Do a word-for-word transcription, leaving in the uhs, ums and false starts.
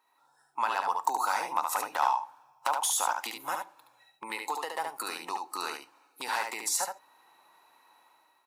mà là một cô gái mặc váy đỏ, tóc xõa kín mắt, miệng cô ta đang cười nụ cười như hai tên sắt.